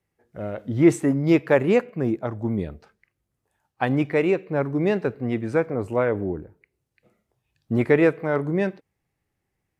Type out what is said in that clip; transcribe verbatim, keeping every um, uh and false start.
если некорректный аргумент, а некорректный аргумент – это не обязательно злая воля. Некорректный аргумент